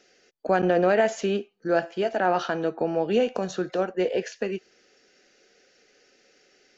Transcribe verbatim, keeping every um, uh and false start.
Cuando no era así, lo hacía trabajando como guía y consultor de expediciones.